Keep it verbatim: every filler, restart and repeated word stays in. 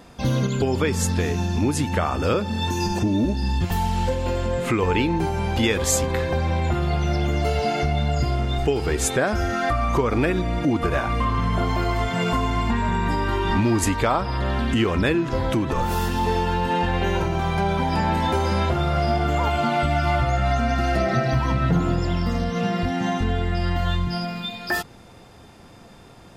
Poveste muzicală cu Florin Piersic. Povestea Cornel Udrea. Muzica Ionel Tudor.